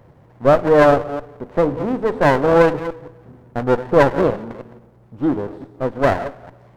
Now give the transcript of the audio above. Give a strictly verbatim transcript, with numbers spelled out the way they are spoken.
but will betray Jesus our Lord and will kill him, Judas, as well.